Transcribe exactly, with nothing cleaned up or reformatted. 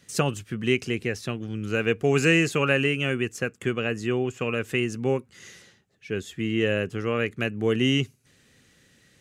Questions du public, les questions que vous nous avez posées sur la ligne un huit sept Cube Radio, sur le Facebook. Je suis euh, toujours avec Maître Boily.